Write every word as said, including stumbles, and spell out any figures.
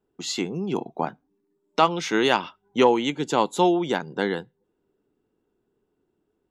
行有关。当时呀，有一个叫邹衍的人，